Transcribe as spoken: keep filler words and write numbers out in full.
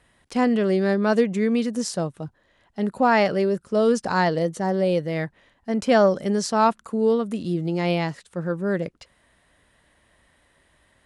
Tenderly my mother drew me to the sofa, and quietly with closed eyelids I lay there, until, in the soft cool of the evening, I asked for her verdict.